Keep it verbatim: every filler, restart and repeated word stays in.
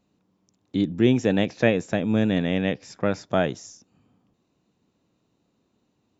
it brings an extra excitement and an extra spice